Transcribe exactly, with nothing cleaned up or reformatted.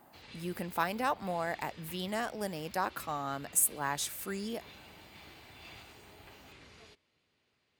You can find out more at vinalene.com slash free